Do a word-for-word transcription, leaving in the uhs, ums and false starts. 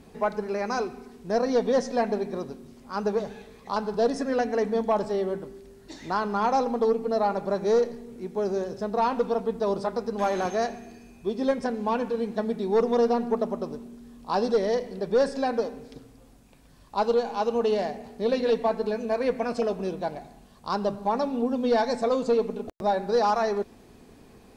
பார்த்தீர்களானால் நிறைய waste land இருக்கிறது. அந்த அந்த தரிசு நிலங்களை மேம்பாடு செய்ய வேண்டும். நான் நாடாளுமன்ற உறுப்பினரான பிறகு இப்பொழுது சென்ற ஆண்டு பிறப்பித்த ஒரு சட்டத்தின் வாயிலாக விஜிலன்ஸ் அண்ட் மானிட்டரிங் கமிட்டி ஒரு முறை தான் கூட்டப்பட்டது. அதிலே இந்த வேஸ்ட் லேண்டு அது அதனுடைய நிலைகளை பார்த்துட்டு நிறைய பணம் செலவு பண்ணியிருக்காங்க. அந்த பணம் முழுமையாக செலவு செய்யப்பட்டிருக்கிறதா என்பதை ஆராய வேண்டும்.